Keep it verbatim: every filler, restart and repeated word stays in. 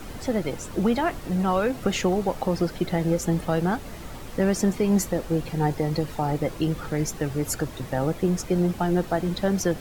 consider this. We don't know for sure what causes cutaneous lymphoma. There are some things that we can identify that increase the risk of developing skin lymphoma, but in terms of